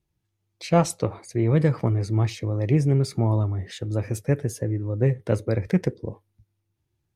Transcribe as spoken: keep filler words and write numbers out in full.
Часто свій одяг вони змащували різними смолами, щоб захиститися від води та зберегти тепло.